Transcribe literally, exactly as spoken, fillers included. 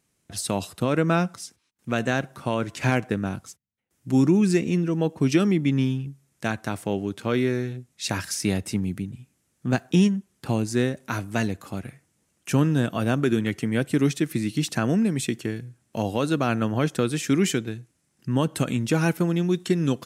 ساختار مغز و در کارکرد مغز. بروز این رو ما کجا میبینیم؟ در تفاوت‌های شخصیتی میبینیم و این تازه اول کاره. چون آدم به دنیا که میاد که رشد فیزیکیش تموم نمیشه، که آغاز برنامه‌هاش تازه شروع شده. ما تا اینجا حرفمون این بود که نقطه